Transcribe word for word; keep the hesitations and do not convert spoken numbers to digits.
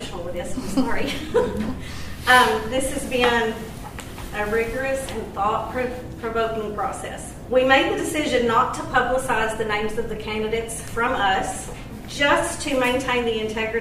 with this, I'm sorry. um, this has been a rigorous and thought-provoking process. We made the decision not to publicize the names of the candidates from us, just to maintain the integrity